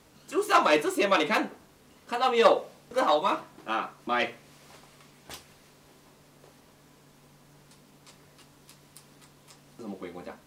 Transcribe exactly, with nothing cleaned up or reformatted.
就是要买这些嘛，你看，看到没有？这个好吗？啊，买。什么鬼？跟我讲。